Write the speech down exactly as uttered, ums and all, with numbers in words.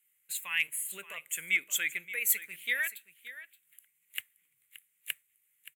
satisfying flip up to mute, so you can basically hear it.